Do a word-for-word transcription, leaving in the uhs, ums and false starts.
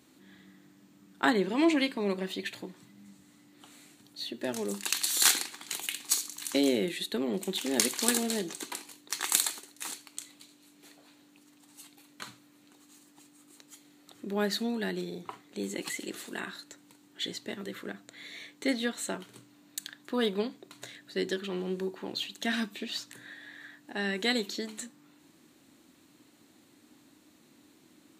Ah, elle est vraiment jolie comme holographique, je trouve. Super holo. Et justement, on continue avec Porygon Z. Bon, elles sont où là, les, les ex et les full art? J'espère des full art. T'es dur ça. Porygon. Vous allez dire que j'en demande beaucoup ensuite. Carapuce. Euh, Galekid.